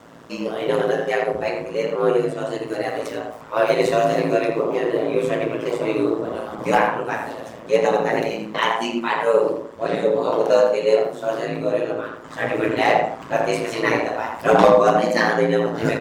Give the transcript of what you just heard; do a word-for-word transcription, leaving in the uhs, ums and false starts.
होइन भन्दा त्यहाँको बाइकले म यो सर्जरी गरेकै छ अहिले सर्जरी गरेको यो सर्टिफिकेट चाहिँ सही हो भनेर त्यो आफ्नो बाध्य छ के त भन्दाखेरि आर्थिक बाटो बलियो भएको त त्यसले सर्जरी गरेर सर्टिफिकेट ल्यायो र त्यसपछि नाइ त पायो र म गर्नै चाहँदैन भन्ने